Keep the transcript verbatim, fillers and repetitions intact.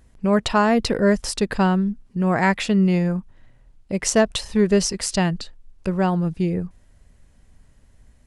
nor tied to earths to come, nor action new, except through this extent, the realm of you.